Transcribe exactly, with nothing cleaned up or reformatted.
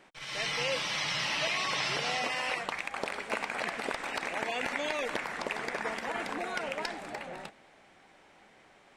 Once more. Once more.